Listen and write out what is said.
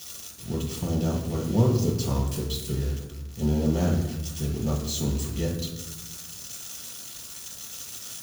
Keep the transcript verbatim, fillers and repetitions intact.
were to find out what it was that Tom Phipps feared, and in a manner they would not soon forget.